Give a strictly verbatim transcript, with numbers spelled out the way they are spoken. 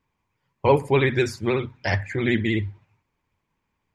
Hopefully this will actually be